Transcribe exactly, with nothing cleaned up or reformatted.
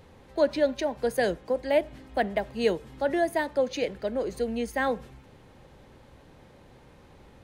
Của trường Trung học cơ sở Cotlet, phần đọc hiểu có đưa ra câu chuyện có nội dung như sau.